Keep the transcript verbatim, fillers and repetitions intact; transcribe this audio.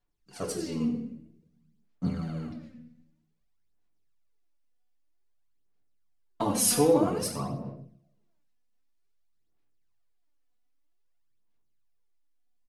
殺人、うん。あ、そうなんですか。